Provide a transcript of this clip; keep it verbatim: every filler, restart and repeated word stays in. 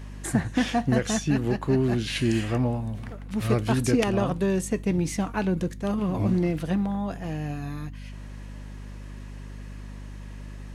Merci beaucoup, je suis vraiment Vous ravi faites partie alors là. de cette émission Allô Docteur, mmh. on est vraiment... Euh,